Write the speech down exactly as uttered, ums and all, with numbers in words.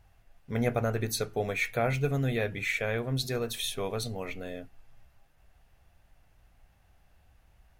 Мне понадобится помощь каждого, но я обещаю вам сделать все возможное.